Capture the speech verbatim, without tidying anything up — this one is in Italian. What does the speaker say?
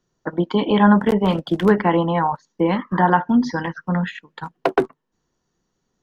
Nelle orbite erano presenti due carene ossee dalla funzione sconosciuta.